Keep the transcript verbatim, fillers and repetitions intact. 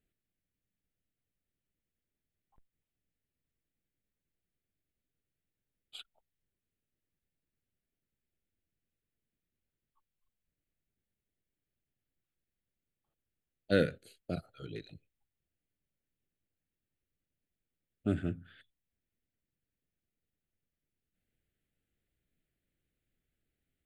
Evet, ben de öyleydim. Hı hı.